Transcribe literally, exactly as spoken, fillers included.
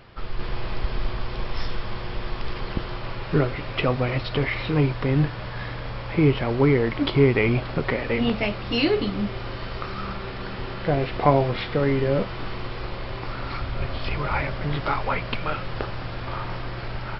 Look at Sylvester sleeping. He's a weird kitty. Look at him. He's a cutie. Got his paws straight up. Let's see what happens if I wake him up.